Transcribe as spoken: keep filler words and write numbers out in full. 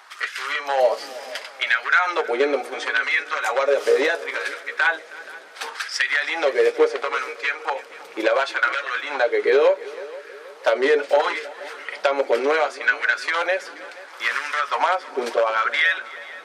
Estuvimos inaugurando, poniendo en funcionamiento la guardia pediátrica del hospital. Sería lindo que después se tomen un tiempo y la vayan a ver lo linda que quedó. También hoy estamos con nuevas inauguraciones y en un rato más, junto a Gabriel,